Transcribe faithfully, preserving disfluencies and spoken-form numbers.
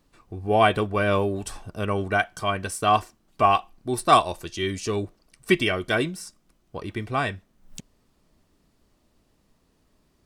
wider world and all that kind of stuff. But we'll start off as usual. Video games. What have you been playing?